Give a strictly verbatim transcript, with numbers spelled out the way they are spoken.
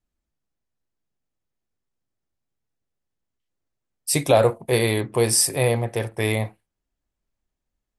Sí, claro, eh, pues eh, meterte